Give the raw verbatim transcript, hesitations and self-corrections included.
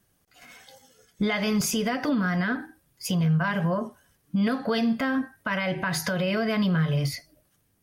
La densidad humana, sin embargo, no cuenta para el pastoreo de animales.